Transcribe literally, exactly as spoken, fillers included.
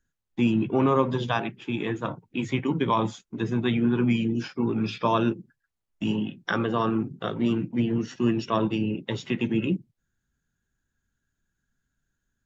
the owner of this directory is uh, E C two, because this is the user we use to install the Amazon, uh, we, we use to install the H T T P D.